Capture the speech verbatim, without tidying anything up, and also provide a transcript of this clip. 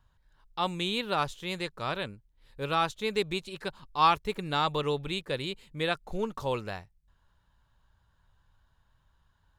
अमीर राश्ट्रें दे कारण राश्ट्रें दे बिच्च इक आर्थिक नाबरोबरी करी मेरा खून खौलदा ऐ।